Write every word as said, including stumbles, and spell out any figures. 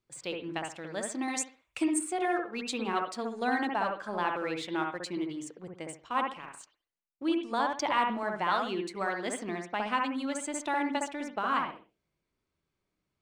State investor listeners, consider reaching out to learn about collaboration opportunities with this podcast. We'd love to add more value to our listeners by having you assist our investors buy.